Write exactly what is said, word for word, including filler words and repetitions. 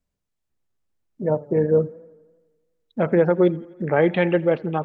या फिर या फिर ऐसा कोई राइट हैंडेड बैट्समैन